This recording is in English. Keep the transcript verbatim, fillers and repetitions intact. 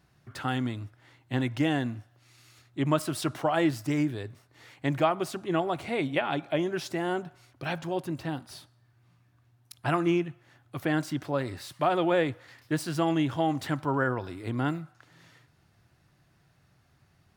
timing. And again, it must have surprised David. And God was, you know, like, hey, yeah, I, I understand, but I've dwelt in tents. I don't need a fancy place. By the way, this is only home temporarily. Amen?